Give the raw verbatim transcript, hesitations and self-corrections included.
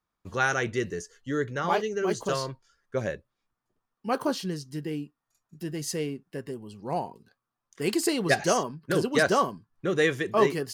I'm glad I did this. You're acknowledging my, that it was question, dumb. Go ahead. My question is, did they did they say that it was wrong? They can say it was yes. dumb because no, it was yes. dumb. No, they have. They, okay,